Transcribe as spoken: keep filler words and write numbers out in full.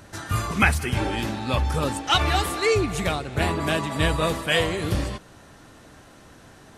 Master, you in luck, cause up your sleeves you got a brand of magic never fails.